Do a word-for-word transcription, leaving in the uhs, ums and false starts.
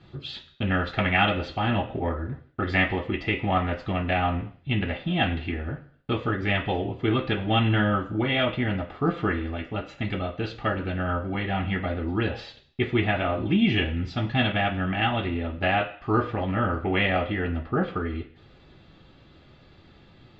the nerves coming out of the spinal cord. For example, if we take one that's going down into the hand here. So for example, if we looked at one nerve way out here in the periphery, like let's think about this part of the nerve way down here by the wrist. If we had a lesion, some kind of abnormality of that peripheral nerve way out here in the periphery,